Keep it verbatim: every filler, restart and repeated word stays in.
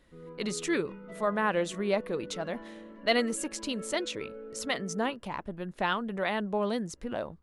It is true, for matters re-echo each other, that in the sixteenth century, Smeton's nightcap had been found under Anne Boleyn's pillow.